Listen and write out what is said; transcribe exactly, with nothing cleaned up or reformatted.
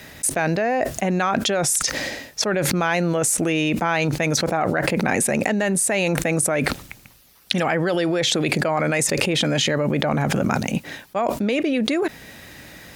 spend it and not just sort of mindlessly buying things without recognizing and then saying things like, you know, I really wish that we could go on a nice vacation this year, but we don't have the money. Well, maybe you do.